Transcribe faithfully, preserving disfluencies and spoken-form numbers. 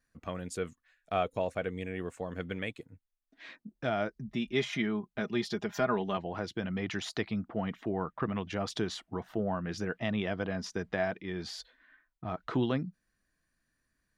opponents of uh, qualified immunity reform have been making. Uh, the issue, at least at the federal level, has been a major sticking point for criminal justice reform. Is there any evidence that that is uh, cooling?